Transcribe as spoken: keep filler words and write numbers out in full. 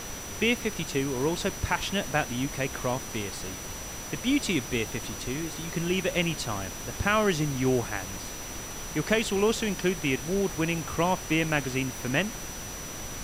Beer fifty-two are also passionate about the U K craft beer scene. The beauty of Beer fifty-two is that you can leave at any time. The power is in your hands. Your case will also include the award-winning craft beer magazine Ferment,